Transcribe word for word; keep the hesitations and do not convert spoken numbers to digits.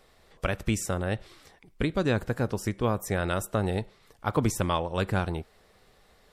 predpísané. V prípade, ak takáto situácia nastane, ako by sa mal lekárnik